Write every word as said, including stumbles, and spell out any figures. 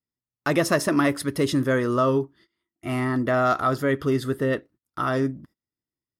I guess I set my expectations very low, and uh, I was very pleased with it. I